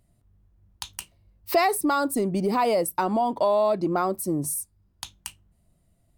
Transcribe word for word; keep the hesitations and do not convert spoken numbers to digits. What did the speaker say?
First mountain be the highest among all the mountains.